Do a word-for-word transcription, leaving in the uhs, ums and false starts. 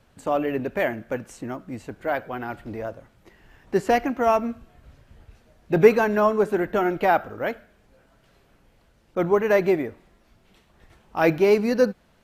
solid in the parent, but it's, you know, you subtract one out from the other. The second problem, the big unknown was the return on capital, right? But what did I give you? I gave you the